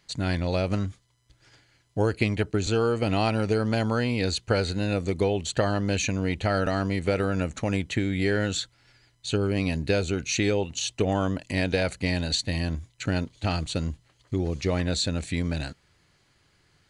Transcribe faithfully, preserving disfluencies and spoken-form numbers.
nine eleven. Working to preserve and honor their memory as president of the Gold Star Mission, retired Army veteran of twenty-two years, serving in Desert Shield, Storm, and Afghanistan, Trent Thompson, who will join us in a few minutes.